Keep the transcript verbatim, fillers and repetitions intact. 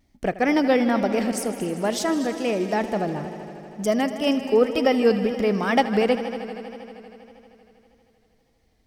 ಪ್ರಕರಣಗಳ್ನ ಬಗೆಹರ್ಸೋಕೆ ವರ್ಷಾನ್ಗಟ್ಲೆ ಎಳ್ದಾಡ್ತವಲ್ಲ, ಜನಕ್ಕೇನ್ ಕೋರ್ಟಿಗಲಿಯೋದ್ ಬಿಟ್ರೆ ಮಾಡಕ್ ಬೇರೆ